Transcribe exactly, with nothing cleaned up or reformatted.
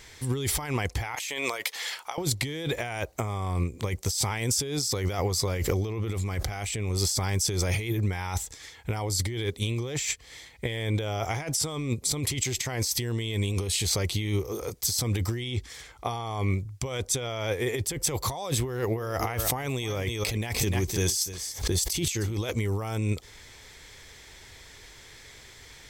really find my passion. Like I was good at um like the sciences, like that was like a little bit of my passion was the sciences. I hated math, and I was good at English, and uh I had some some teachers try and steer me in English just like you uh, to some degree, um but uh it, it took till college where where, where I finally, I finally like, like connected, connected with this, with this this teacher who let me run